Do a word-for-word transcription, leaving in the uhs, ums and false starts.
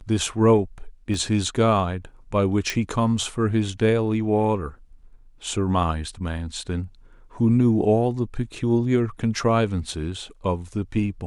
This rope is his guide by which he comes for his daily water, surmised Manston, who knew all the peculiar contrivances of the people.